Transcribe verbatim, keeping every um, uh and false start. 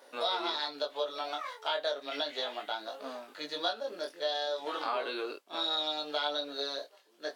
அந்த பொருளெல்லாம் காட்டாறு மாதிரிலாம் செய்ய மாட்டாங்க. இது வந்து இந்த ஆடுகள், இந்த ஆளுங்க, இந்த